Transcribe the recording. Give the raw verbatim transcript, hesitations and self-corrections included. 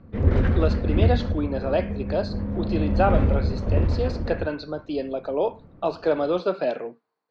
Les primeres cuines elèctriques utilitzaven resistències que transmetien la calor als cremadors de ferro.